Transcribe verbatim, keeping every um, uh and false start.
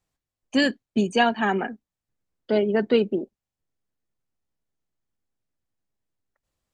就是比较他们，对，一个对比。